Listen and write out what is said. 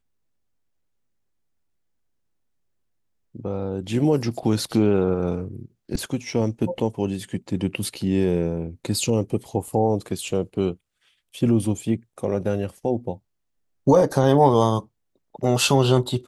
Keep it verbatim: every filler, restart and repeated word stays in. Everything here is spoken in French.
Bah, dis-moi du coup, est-ce que euh, est-ce que tu as un peu de temps pour discuter de tout ce qui est euh, questions un peu profondes, questions un peu philosophiques comme la dernière fois ou pas? Ouais, carrément, bah, on change un petit